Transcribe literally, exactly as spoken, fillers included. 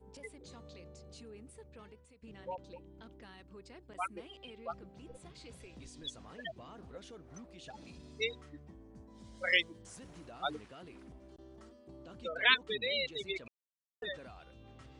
जैसे चॉकलेट, जो इन सब प्रोडक्ट से भी ना निकले, अब गायब हो जाए बस नए एरियल कंप्लीट सैशे से। इसमें समाई बार, ब्रश और ग्लू की शक्ति, जिद्दी दाग निकाले ताकि करार।